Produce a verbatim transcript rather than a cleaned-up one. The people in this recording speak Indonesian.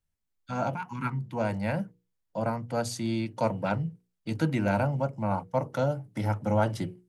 eh, apa orang tuanya, orang tua si korban itu dilarang buat melapor ke pihak berwajib.